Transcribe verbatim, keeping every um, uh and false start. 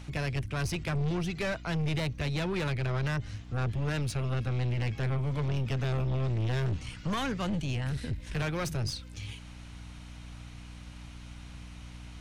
que d'aquest clàssic, cap música en directe. I avui a la caravana la podem saludar també en directe. Coco Comín, què tal? Molt bon dia. Molt bon dia. Què tal, com estàs?